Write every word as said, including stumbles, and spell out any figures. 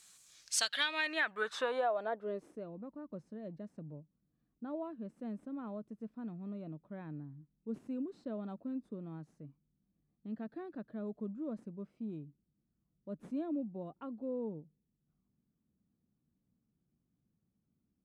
Sakraman ni abrotire yi a wonadwene se obekwa akosere agyasebo na wo ahwe se nsem a wotete fa ne ho no ye no kora ana osi mu hye wona kwantuo no ase nkakra nkakra okoduru osebo fie otia mu bo ago